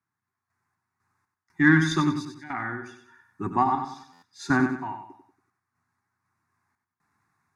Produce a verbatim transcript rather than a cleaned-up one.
Here's some cigars the boss sent off.